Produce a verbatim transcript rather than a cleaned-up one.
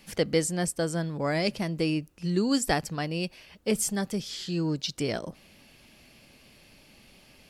if the business doesn't work and they lose that money, it's not a huge deal.